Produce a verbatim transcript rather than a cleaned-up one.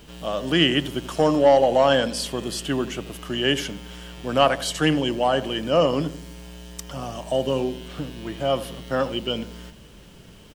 uh, lead the Cornwall Alliance for the Stewardship of Creation. We're not extremely widely known, uh, although we have apparently been